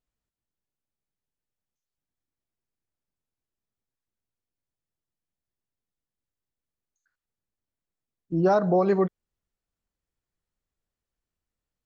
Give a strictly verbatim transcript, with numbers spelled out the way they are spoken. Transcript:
यार बॉलीवुड